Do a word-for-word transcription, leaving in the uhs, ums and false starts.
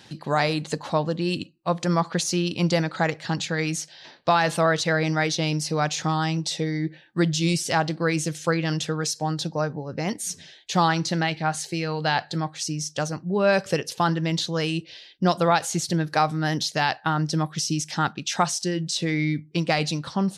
grade the quality of democracy in democratic countries by authoritarian regimes who are trying to reduce our degrees of freedom to respond to global events, trying to make us feel that democracy doesn't work, that it's fundamentally not the right system of government, that um, democracies can't be trusted to engage in conflict.